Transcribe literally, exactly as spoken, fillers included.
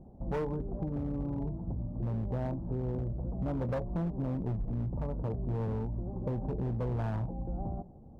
forward to, and then down here. Now the best friend's name is the Polycarpio, aka the last.